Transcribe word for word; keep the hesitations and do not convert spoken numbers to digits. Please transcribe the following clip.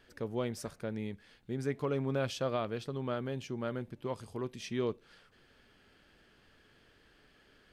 קבוע עם שחקנים, ואם זה כל האימוני השערה, ויש לנו מאמן שהוא מאמן פיתוח יכולות אישיות,